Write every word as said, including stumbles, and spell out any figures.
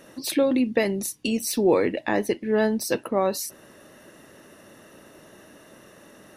The road slowly bends eastward as it runs across